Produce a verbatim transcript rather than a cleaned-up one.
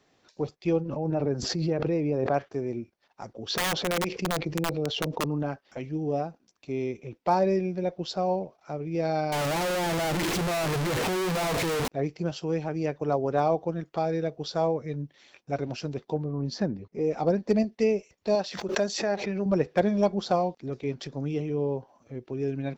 cuestión o una rencilla previa de parte del acusado hacia la víctima que tiene relación con una ayuda que el padre del, del acusado habría dado a la víctima, que la víctima a su vez había colaborado con el padre del acusado en la remoción de escombros en un incendio. Eh, aparentemente esta circunstancia generó un malestar en el acusado, lo que entre comillas yo eh, podría denominar